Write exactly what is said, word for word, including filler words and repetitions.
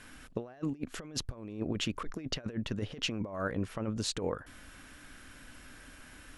The lad leaped from his pony, which he quickly tethered to the hitching bar in front of the store.